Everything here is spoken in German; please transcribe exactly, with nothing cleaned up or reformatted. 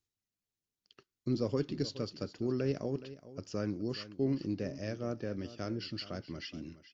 Unser heutiges Tastaturlayout hat seinen Ursprung in der Ära der mechanischen Schreibmaschinen.